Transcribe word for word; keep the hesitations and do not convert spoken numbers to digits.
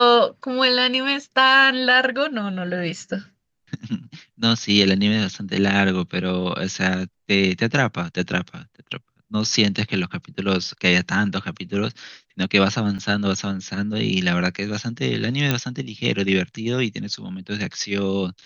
como el anime es tan largo, no, no lo he visto. No, sí, el anime es bastante largo, pero, o sea, te, te atrapa, te atrapa, te atrapa. No sientes que los capítulos, que haya tantos capítulos, sino que vas avanzando, vas avanzando y la verdad que es bastante, el anime es bastante ligero, divertido y tiene sus momentos de acción,